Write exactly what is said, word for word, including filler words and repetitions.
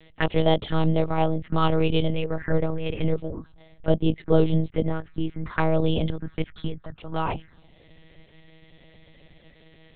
After that time their violence moderated and they were heard only at intervals, but the explosions did not cease entirely until the fifteenth of July.